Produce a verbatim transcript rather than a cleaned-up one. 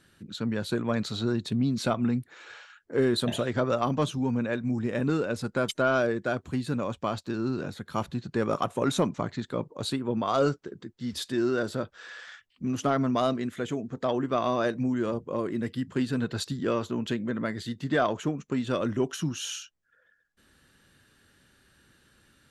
som jeg selv var interesseret i til min samling, øh, som ja. så ikke har været armbåndsure, men alt muligt andet. Altså der, der, der er priserne også bare steget altså kraftigt, og det har været ret voldsomt faktisk op at se, hvor meget de er steget. Altså nu snakker man meget om inflation på dagligvarer og alt muligt, og, og energipriserne, der stiger og sådan nogle ting, men man kan sige, de der auktionspriser og luksus